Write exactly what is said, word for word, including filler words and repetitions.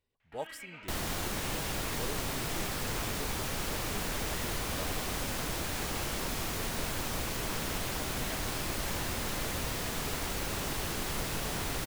boxing day